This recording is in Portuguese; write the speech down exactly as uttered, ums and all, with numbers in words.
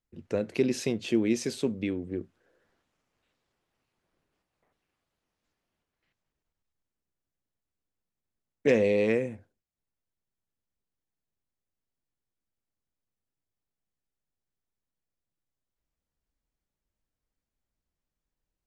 O tanto que ele sentiu isso e subiu, viu? É,